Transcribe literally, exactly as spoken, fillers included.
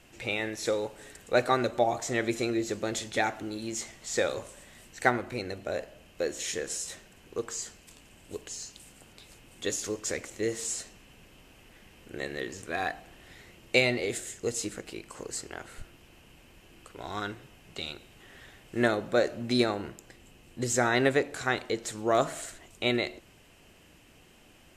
Japan, so like on the box and everything there's a bunch of Japanese, so it's kind of a pain in the butt, but it's just looks whoops just looks like this, and then there's that. And if let's see if I can get close enough. Come on, dang. No, but the um design of it kind it's rough, and it